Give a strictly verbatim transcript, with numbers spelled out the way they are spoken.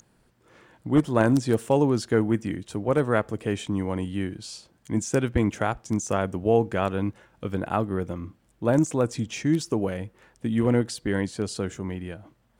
With Lens, your followers go with you to whatever application you want to use. And instead of being trapped inside the walled garden of an algorithm, Lens lets you choose the way that you want to experience your social media.